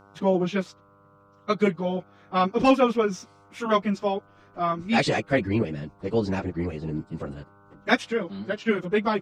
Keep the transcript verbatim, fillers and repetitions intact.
goal was just a good goal. Um, Opozo's was Sorokin's fault. Um, he, Actually, I credit Greenway, man. That goal doesn't happen to Greenway isn't in, in front of that. That's true. Mm-hmm. That's true. If a big body